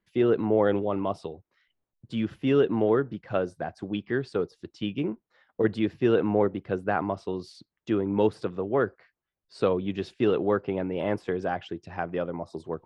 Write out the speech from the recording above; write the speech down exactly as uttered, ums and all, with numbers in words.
feel it more in one muscle. Do you feel it more because that's weaker, so it's fatiguing? Or do you feel it more because that muscle's doing most of the work, so you just feel it working and the answer is actually to have the other muscles work